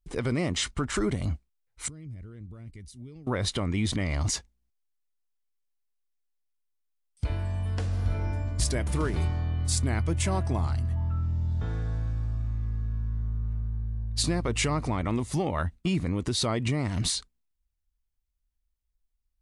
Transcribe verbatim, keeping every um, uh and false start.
of an inch protruding. Frame header and brackets will rest on these nails. Step three. Snap a chalk line. Snap a chalk line on the floor, even with the side jambs.